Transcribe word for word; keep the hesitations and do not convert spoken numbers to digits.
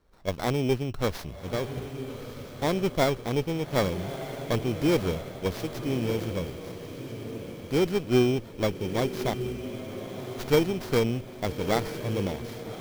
of any living person about him, and without anything to tell him, until Deirdre was sixteen years of age. Deirdre grew like the white sapling, straight and thin as the grass on the moss.